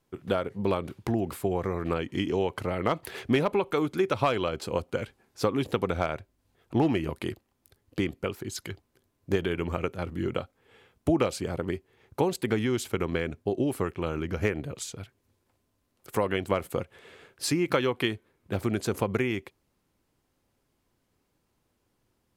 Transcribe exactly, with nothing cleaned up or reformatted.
där bland plogfårorna i åkrarna. Men jag har plockat ut lite highlights åt er. Så lyssna på det här. Lumijoki, pimpelfiske. Det är det de har att erbjuda. Pudasjärvi, konstiga ljusfenomen och oförklarliga händelser. Fråga inte varför. Sikajoki, det har funnits en fabrik